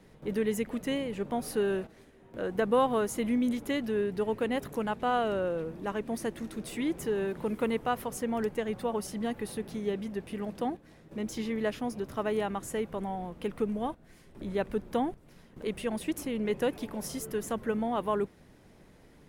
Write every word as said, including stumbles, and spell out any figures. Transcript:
et de les écouter. Je pense euh, euh, d'abord, c'est l'humilité de, de reconnaître qu'on n'a pas euh, la réponse à tout tout de suite, euh, qu'on ne connaît pas forcément le territoire aussi bien que ceux qui y habitent depuis longtemps, même si j'ai eu la chance de travailler à Marseille pendant quelques mois, il y a peu de temps. Et puis ensuite, c'est une méthode qui consiste simplement à avoir le